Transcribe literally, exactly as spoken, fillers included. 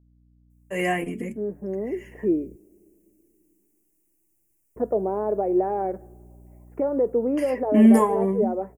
de aire. Ujú, sí. A tomar, bailar. Es que donde tú vives, la verdad, no, no.